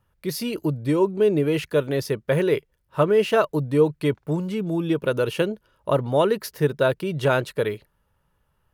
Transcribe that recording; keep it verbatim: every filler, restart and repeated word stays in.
किसी उद्योग में निवेश करने से पहले हमेशा उद्योग के पूँजी मूल्य प्रदर्शन और मौलिक स्थिरता की जाँच करें।